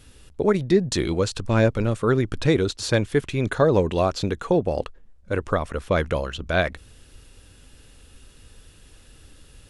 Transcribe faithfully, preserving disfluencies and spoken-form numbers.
But what he did do was to buy up enough early potatoes to send fifteen carload lots into Cobalt at a profit of five dollars a bag.